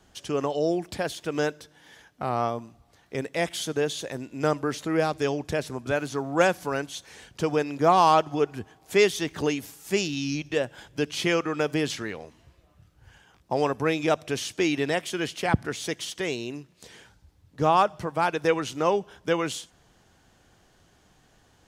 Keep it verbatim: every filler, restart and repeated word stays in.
to an Old Testament um, in Exodus and Numbers throughout the Old Testament. But that is a reference to when God would physically feed the children of Israel. I want to bring you up to speed. In Exodus chapter sixteen, God provided, there was no, there was